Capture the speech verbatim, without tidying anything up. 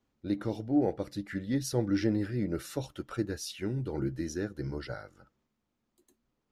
Les corbeaux en particulier semblent générer une forte prédation dans le désert des Mojaves.